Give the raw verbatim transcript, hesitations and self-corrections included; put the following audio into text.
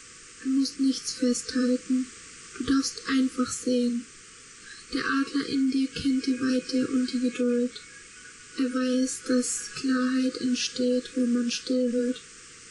Du musst nichts festhalten, du darfst einfach sehen. Der Adler in dir kennt die Weite und die Geduld. Er weiß, dass Klarheit entsteht, wenn man still wird.